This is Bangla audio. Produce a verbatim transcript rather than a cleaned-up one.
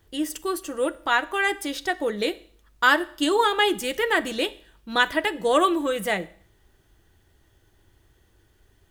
ইস্ট কোস্ট রোড পার করার চেষ্টা করলে আর কেউ আমায় যেতে না দিলে মাথাটা গরম হয়ে যায়।